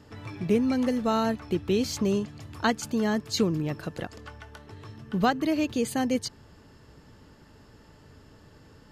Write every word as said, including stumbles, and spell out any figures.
दिन मंगलवार ते पेश ने अज दियां चोणवीआं खबरां। वध रहे केसां दे